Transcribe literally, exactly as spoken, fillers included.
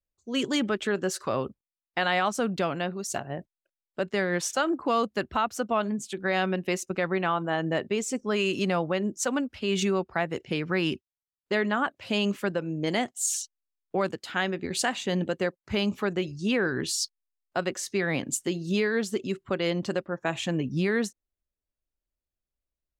completely butcher this quote, and I also don't know who said it, but there's some quote that pops up on Instagram and Facebook every now and then that basically, you know, when someone pays you a private pay rate, they're not paying for the minutes or the time of your session, but they're paying for the years of experience, the years that you've put into the profession, the years